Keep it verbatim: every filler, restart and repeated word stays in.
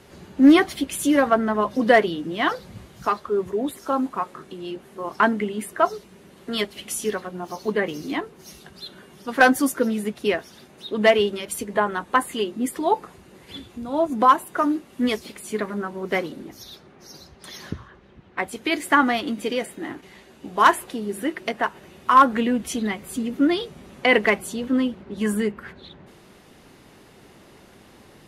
Нет фиксированного ударения, как и в русском, как и в английском. Нет фиксированного ударения. Во французском языке ударение всегда на последний слог, но в баском нет фиксированного ударения. А теперь самое интересное. Баскский язык – это агглютинативный, эргативный язык.